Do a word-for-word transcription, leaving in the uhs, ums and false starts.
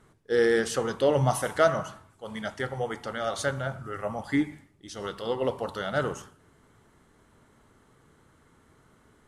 eh, sobre todo los más cercanos, con dinastías como Victoriano de la Serna, Luis Ramón Gil y sobre todo con los puertollaneros.